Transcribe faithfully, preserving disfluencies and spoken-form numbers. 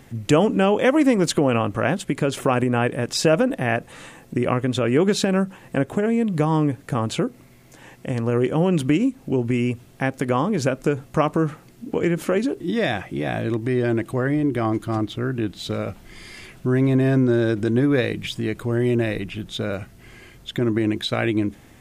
don't know everything that's going on, perhaps, because Friday night at seven at the Arkansas Yoga Center, an Aquarian Gong concert. And Larry Owensby will be at the Gong. Is that the proper way to phrase it? Yeah, yeah. It'll be an Aquarian Gong concert. It's uh, ringing in the, the new age, the Aquarian age. It's uh, it's going to be an exciting and